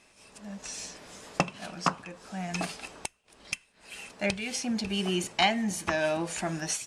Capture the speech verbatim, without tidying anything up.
That's, that was a good plan. There do seem to be these ends, though, from the